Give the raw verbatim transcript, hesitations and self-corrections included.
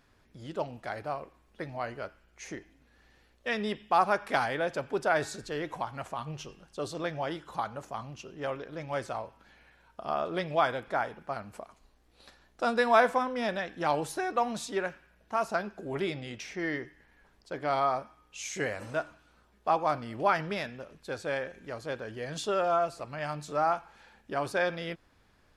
移动改到另外一个去，因为你把它改了，就不再是这一款的房子了，这是另外一款的房子，要另外找呃另外的盖的办法。但另外一方面呢，有些东西呢，它想鼓励你去这个选的，包括你外面的这些有些的颜色啊，什么样子啊，有些你